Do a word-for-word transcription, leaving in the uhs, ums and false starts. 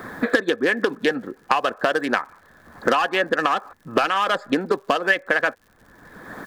தெரிய வேண்டும் என்று அவர் கருதினார். ராஜேந்திரநாத் பனாரஸ் இந்து பல்கலைக்கழக